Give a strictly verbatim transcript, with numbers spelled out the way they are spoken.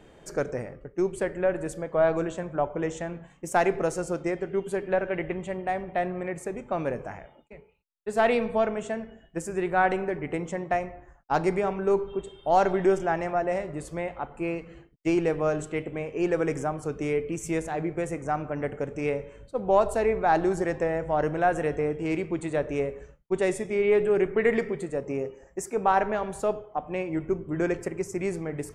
करते हैं। तो ट्यूब सेटलर जिसमें कोएगुलेशन, फ्लॉकुलेशन ये सारी प्रोसेस होती है, तो ट्यूब सेटलर का डिटेंशन टाइम टेन मिनट से भी कम रहता है। ओके, ये सारी information this is regarding the detention time. आगे भी हम लोग कुछ और वीडियोस लाने वाले हैं जिसमें आपके जेई लेवल, स्टेट में ए लेवल एग्जाम्स होती है, टीसीएस, आईबीपीएस एग्जाम कंडक्ट करती है। सो so, बहुत सारी वैल्यूज़ रहते हैं, फॉर्मूलाज रहते हैं, थियरी पूछी जाती है, कुछ ऐसी थियरी है जो रिपीटेडली पूछी जाती है। इसके बारे में हम सब अपने यूट्यूब वीडियो लेक्चर की सीरीज़ में डिस्कस